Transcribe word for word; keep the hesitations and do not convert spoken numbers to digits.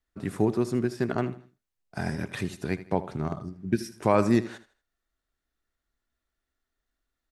die Fotos ein bisschen an. Äh, da kriege ich direkt Bock, ne? Also du bist quasi